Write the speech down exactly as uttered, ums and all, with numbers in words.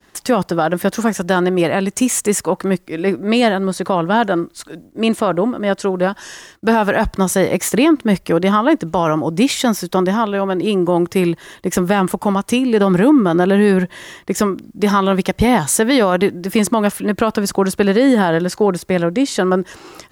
teatervärlden, för jag tror faktiskt att den är mer elitistisk och mycket, mer än musikalvärlden. Min fördom, men jag tror det behöver öppna sig extremt mycket, och det handlar inte bara om auditions, utan det handlar om en ingång till liksom, vem får komma till i de rummen, eller hur liksom, det handlar om vilka pjäser vi gör. Det, det finns många, nu pratar vi skådespeleri här eller skådespelaraudition, men